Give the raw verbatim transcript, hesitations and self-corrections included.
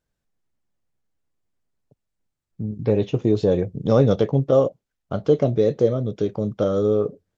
Derecho fiduciario. No, y no te he contado, antes de cambiar de tema, no te he contado